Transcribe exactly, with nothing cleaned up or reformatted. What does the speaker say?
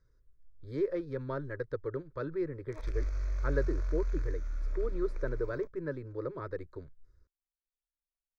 ஏஐஎம்மால் நடத்தப்படும் பல்வேறு நிகழ்ச்சிகள் அல்லது போட்டிகளை ஸ்பூன்யூஸ் தனது வலைப்பின்னலின் மூலம் ஆதரிக்கும்.